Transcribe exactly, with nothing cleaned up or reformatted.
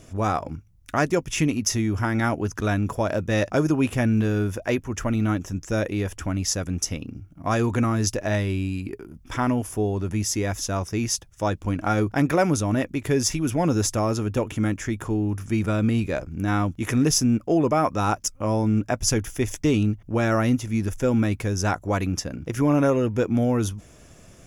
Wow. I had the opportunity to hang out with Glenn quite a bit over the weekend of April twenty-ninth and thirtieth, twenty seventeen. I organised a panel for the V C F Southeast five point oh, and Glenn was on it because he was one of the stars of a documentary called Viva Amiga. Now, you can listen all about that on episode fifteen, where I interview the filmmaker Zach Waddington. If you want to know a little bit more as